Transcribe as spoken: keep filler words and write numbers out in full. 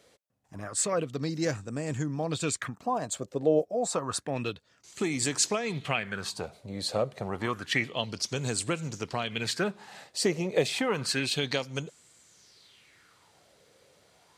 And outside of the media, the man who monitors compliance with the law also responded. Please explain, Prime Minister. Newshub can reveal the Chief Ombudsman has written to the Prime Minister seeking assurances her government